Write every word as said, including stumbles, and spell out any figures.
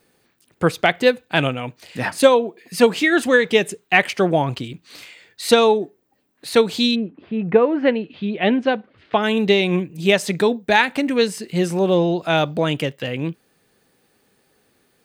perspective. I don't know. Yeah. So so here's where it gets extra wonky. So so he he goes and he, he ends up finding, he has to go back into his his little uh, blanket thing.